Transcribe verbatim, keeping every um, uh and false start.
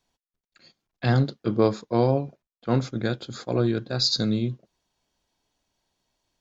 And, above all, don't forget to follow your destiny.